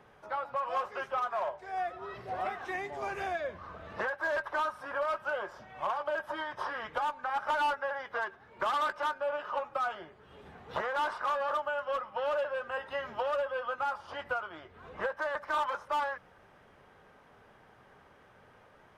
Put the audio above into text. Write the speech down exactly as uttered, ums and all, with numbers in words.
Kaspar Vostekano. Եթե այդքան սիրված ես, համեցի չի կամ նախարարներիդ հետ, գավաչանների խունտայի, երաշխավորում են, որ որևէ մեկին որևէ վնաս չի տրվի, եթե այդքան վստահ են